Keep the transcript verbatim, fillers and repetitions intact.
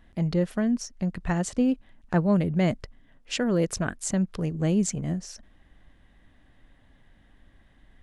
And difference in capacity, I won't admit. Surely it's not simply laziness.